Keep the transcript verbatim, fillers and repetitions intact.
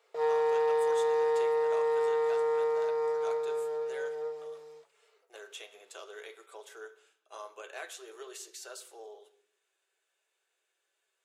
but unfortunately they're taking it out because it hasn't been that productive there. Um, they're changing it to other agriculture. Um, but actually a really successful